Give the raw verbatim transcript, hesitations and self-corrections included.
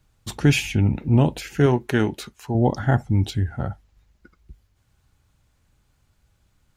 Christian not to feel guilt for what happened to her.